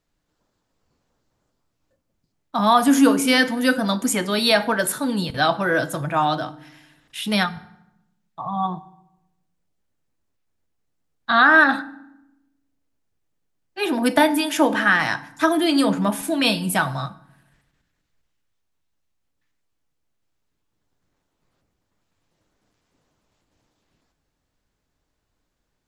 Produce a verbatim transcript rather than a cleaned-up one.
哦，就是有些同学可能不写作业，或者蹭你的，或者怎么着的，是那样。哦啊，为什么会担惊受怕呀？他会对你有什么负面影响吗？